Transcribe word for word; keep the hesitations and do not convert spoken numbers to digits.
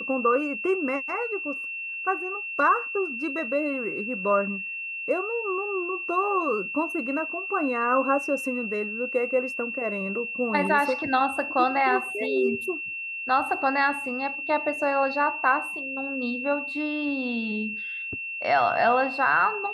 com dor, e tem médicos fazendo partos de bebê reborn. Eu não não não estou conseguindo acompanhar o raciocínio deles, o que é que eles estão querendo com Mas eu acho isso. que, nossa, quando é Por que assim, isso? nossa, quando é assim é porque a pessoa ela já tá assim num nível de ela, ela já não